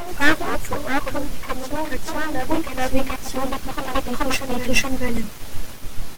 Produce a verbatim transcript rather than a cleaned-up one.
Euro für Euro Kommunikation und der Navigation mit noch einer elektromagnetischen Wellen.